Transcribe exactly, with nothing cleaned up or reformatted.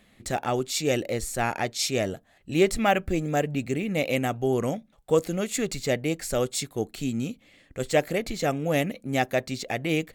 ta auchiel e sa achiel. Liet mar piny mar digri ne en aboro. Koth nochwe tich adek sa ochiko okinyi, to chakre tich ang'wen nyaka tich adek